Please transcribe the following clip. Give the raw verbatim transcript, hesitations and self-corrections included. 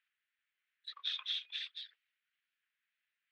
そうそうそうそう。